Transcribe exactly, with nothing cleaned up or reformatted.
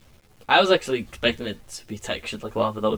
I was actually expecting it to be textured like lava though.